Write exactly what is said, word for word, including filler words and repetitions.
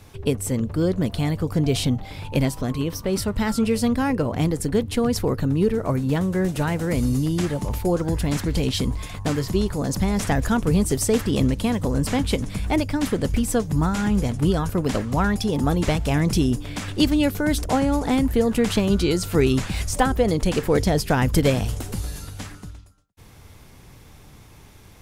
It's in good mechanical condition. It has plenty of space for passengers and cargo, and it's a good choice for a commuter or younger driver in need of affordable transportation. Now, this vehicle has passed our comprehensive safety and mechanical inspection, and it comes with the peace of mind that we offer with a warranty and money-back guarantee. Even your first oil and filter change is free. Stop in and take it for a test drive today.